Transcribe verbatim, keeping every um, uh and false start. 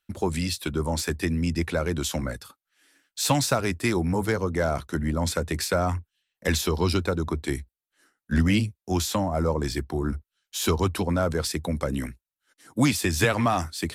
improviste devant cet ennemi déclaré de son maître. Sans s'arrêter au mauvais regard que lui lança Texar, elle se rejeta de côté. Lui, haussant alors les épaules, se retourna vers ses compagnons. « Oui, c'est Zerma !» s'écria